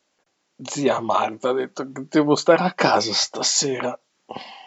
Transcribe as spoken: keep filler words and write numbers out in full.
Zia Marta ha detto che devo stare a casa stasera.